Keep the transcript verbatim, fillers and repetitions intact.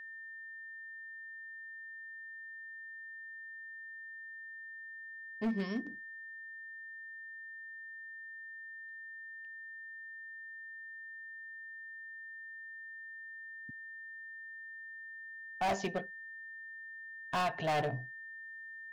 Ujú. Ah, sí, por- ah, claro.